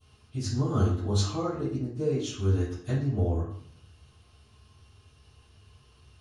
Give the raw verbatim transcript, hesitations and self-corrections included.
His mind was hardly engaged with it any more.